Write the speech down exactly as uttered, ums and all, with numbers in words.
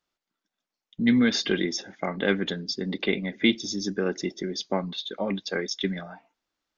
Numerous studies have found evidence indicating a fetus's ability to respond to auditory stimuli.